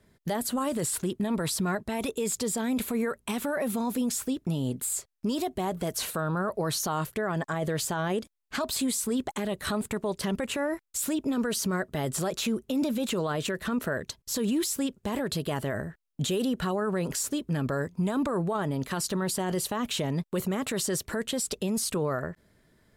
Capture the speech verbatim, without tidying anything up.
That's why the Sleep Number Smart Bed is designed for your ever-evolving sleep needs. Need a bed that's firmer or softer on either side? Helps you sleep at a comfortable temperature? Sleep Number Smart Beds let you individualize your comfort, so you sleep better together. J D Power ranks Sleep Number number one in customer satisfaction with mattresses purchased in-store.